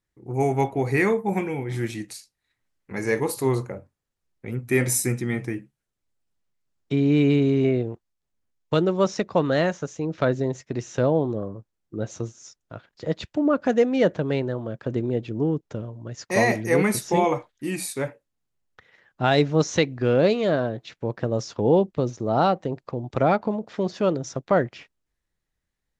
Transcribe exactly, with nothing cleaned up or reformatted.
Vou, vou correr ou vou no jiu-jitsu? Mas é gostoso, cara. Eu entendo esse sentimento aí. E quando você começa, assim, faz a inscrição no, nessas. É tipo uma academia também, né? Uma academia de luta, uma escola de É, é uma luta, assim. escola. Isso, é. Aí você ganha, tipo, aquelas roupas lá, tem que comprar. Como que funciona essa parte?